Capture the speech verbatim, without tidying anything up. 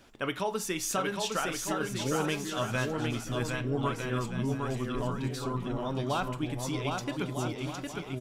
Now we call this a sudden stratospheric warming event. Warming event. Warmer air, warmer over the Arctic Circle. On the left, we can see a typical